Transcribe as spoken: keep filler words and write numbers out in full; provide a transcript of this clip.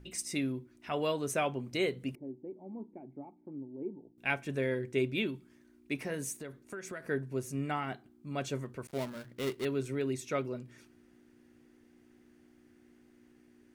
speaks to how well this album did, because they almost got dropped from the label after their debut, because their first record was not much of a performer. It, it was really struggling.